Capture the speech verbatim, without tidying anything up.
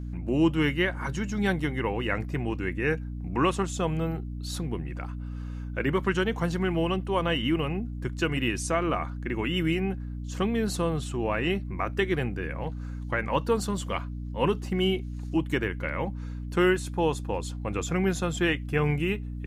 모두에게 아주 중요한 경기로 양팀 모두에게 물러설 수 없는 승부입니다. 리버풀전이 관심을 모으는 또 하나의 이유는 득점 일 위 살라 그리고 이 위인 손흥민 선수와의 맞대결인데요. 과연 어떤 선수가 어느 팀이 웃게 될까요? 토요일 스포츠 스포츠 먼저 손흥민 선수의 경기